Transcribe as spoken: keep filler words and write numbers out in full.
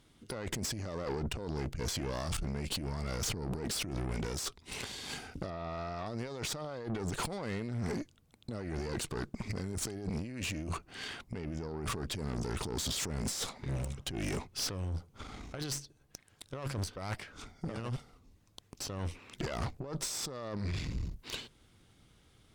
I can see how that would totally piss you off and make you want to throw bricks through the windows. Uh, on the other side of the coin, now you're the expert. And if they didn't use you, maybe they'll refer ten of their closest friends yeah. to you. So, I just, it all comes back, you know? So. Yeah. What's, um...